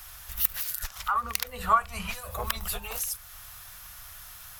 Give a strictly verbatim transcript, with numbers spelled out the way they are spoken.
Aber nun bin ich heute hier, um ihn zunächst